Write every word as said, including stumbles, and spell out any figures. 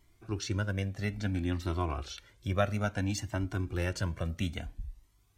aproximadament tretze milions de dòlars i va arribar a tenir setanta empleats en plantilla.